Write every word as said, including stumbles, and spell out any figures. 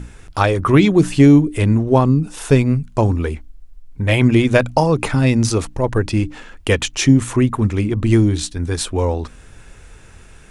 I agree with you in one thing only, namely that all kinds of property get too frequently abused in this world.